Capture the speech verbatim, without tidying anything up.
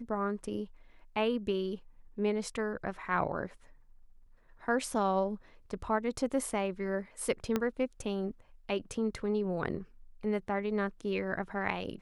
Bronte, A B, minister of Haworth. Her soul departed to the Savior September fifteenth, eighteen twenty-one, in the thirty-ninth year of her age.